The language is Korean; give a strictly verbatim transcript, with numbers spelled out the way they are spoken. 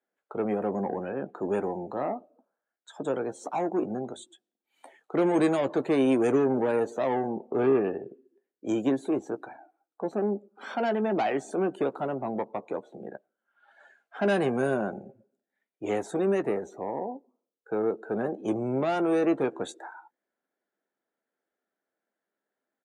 그럼 여러분은 오늘 그 외로움과 처절하게 싸우고 있는 것이죠. 그럼 우리는 어떻게 이 외로움과의 싸움을 이길 수 있을까요? 그것은 하나님의 말씀을 기억하는 방법밖에 없습니다. 하나님은 예수님에 대해서 그, 그는 임마누엘이 될 것이다.